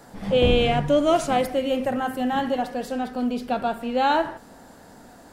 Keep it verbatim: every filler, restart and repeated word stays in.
eh, a todos a este Día Internacional de las Personas con Discapacidad.